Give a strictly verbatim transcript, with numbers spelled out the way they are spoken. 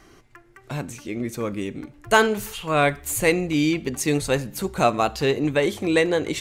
Hat sich irgendwie so ergeben. Dann fragt Sandy bzw. Zuckerwatte, in welchen Ländern ich